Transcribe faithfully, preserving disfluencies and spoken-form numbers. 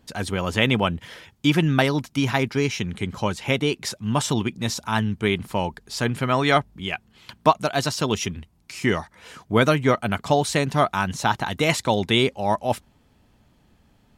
as well as anyone. Even mild dehydration can cause headaches, muscle weakness and brain fog. Sound familiar? Yeah. But there is a solution. Cure. Whether you're in a call centre and sat at a desk all day or off